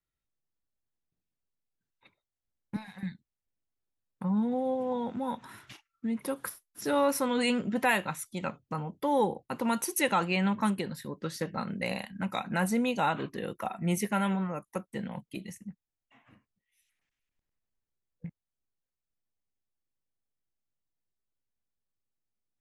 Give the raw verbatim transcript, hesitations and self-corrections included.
うん。ああ、まあ、めちゃくちゃその舞台が好きだったのと、あとまあ父が芸能関係の仕事してたんで、なんか馴染みがあるというか、身近なものだったっていうのは大きいですね。